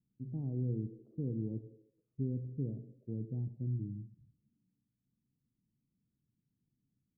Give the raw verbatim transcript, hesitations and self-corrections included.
大卫克罗科特国家森林。